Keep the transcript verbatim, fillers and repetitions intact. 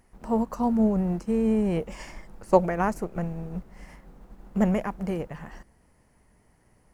เพราะว่าข้อมูลที่ส่งไปล่าสุดมันมันไม่อัปเดตอะค่ะ